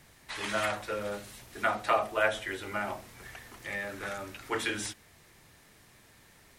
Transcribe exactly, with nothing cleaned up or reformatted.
did not uh, did not top last year's amount, and um, which is